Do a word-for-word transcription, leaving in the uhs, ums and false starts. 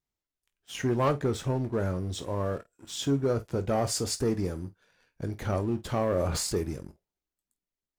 Sri Lanka's home grounds are Sugathadasa Stadium and Kalutara Stadium.